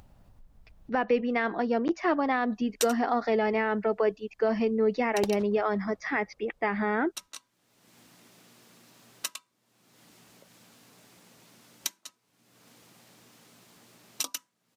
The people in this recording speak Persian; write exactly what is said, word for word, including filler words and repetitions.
و ببینم آیا می توانم دیدگاه عاقلانه ام را با دیدگاه نوگرایانه آنها تطبیق دهم؟